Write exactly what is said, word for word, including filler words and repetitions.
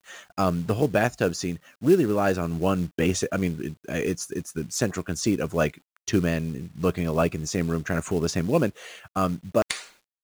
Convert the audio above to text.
Um, the whole bathtub scene really relies on one basic. I mean, it, it's it's the central conceit of like two men looking alike in the same room trying to fool the same woman. Um, but